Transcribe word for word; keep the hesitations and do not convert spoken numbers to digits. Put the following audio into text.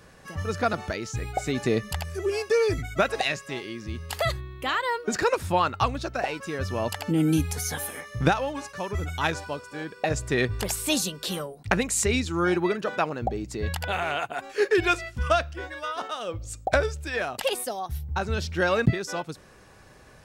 But it's kind of basic. C tier. Hey, what are you doing? That's an S tier easy. Got him. It's kind of fun. I'm gonna shut that A tier as well. No need to suffer. That one was colder than Icebox, dude. S tier. Precision kill. I think C's rude. We're gonna drop that one in B tier. He just fucking laughs. S tier. Piss off. As an Australian, piss off is